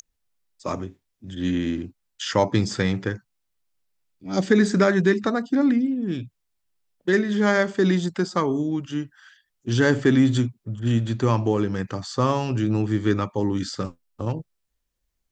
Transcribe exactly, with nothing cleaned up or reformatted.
sabe? De shopping center. A felicidade dele tá naquilo ali. Ele já é feliz de ter saúde, já é feliz de, de, de ter uma boa alimentação, de não viver na poluição.